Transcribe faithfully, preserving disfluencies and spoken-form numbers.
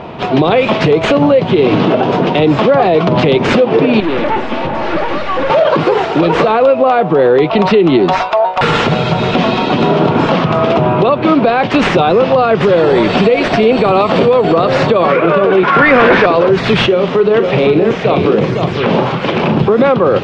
Mike takes a licking, and Greg takes a beating. When Silent Library continues. Welcome back to Silent Library. Today's team got off to a rough start with only three hundred dollars to show for their pain and suffering. Remember,